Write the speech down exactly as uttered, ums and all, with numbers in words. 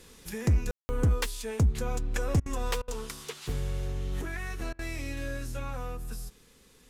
Then the road shake up the most. We're the leaders of the